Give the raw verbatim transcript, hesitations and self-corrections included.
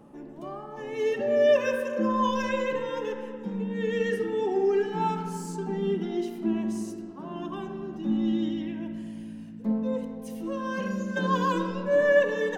Mit Verlangen